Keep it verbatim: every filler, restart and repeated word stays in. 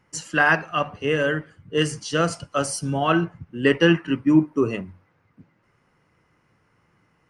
flag up here is just a small little tribute to him.